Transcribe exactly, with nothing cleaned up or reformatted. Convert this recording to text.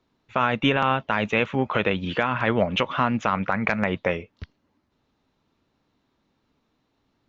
快啲啦!大姐夫佢哋而家喺黃竹坑站等緊你哋